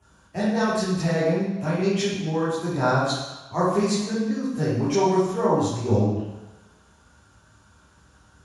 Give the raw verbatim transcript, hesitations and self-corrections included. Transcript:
And now Tintaggon, thine ancient lords, the gods, are facing a new thing which overthrows the old.